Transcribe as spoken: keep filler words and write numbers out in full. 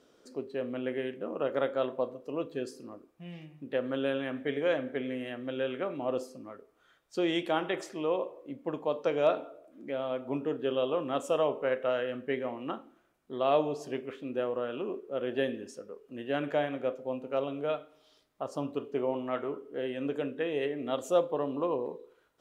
తీసుకొచ్చి ఎమ్మెల్యేగా వేయడం రకరకాల పద్ధతుల్లో చేస్తున్నాడు. అంటే ఎమ్మెల్యేలని ఎంపీలుగా ఎంపీలని ఎమ్మెల్యేలుగా మారుస్తున్నాడు. సో ఈ కాంటెక్స్ట్లో ఇప్పుడు కొత్తగా గుంటూరు జిల్లాలో నరసరావుపేట ఎంపీగా ఉన్న లావు శ్రీకృష్ణదేవరాయలు రిజైన్ చేశాడు. నిజానికి ఆయన గత కొంతకాలంగా అసంతృప్తిగా ఉన్నాడు. ఎందుకంటే నరసాపురంలో